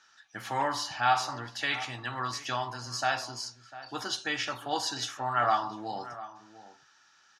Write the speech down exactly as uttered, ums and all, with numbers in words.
The force has undertaken numerous joint exercises with special forces from around the world.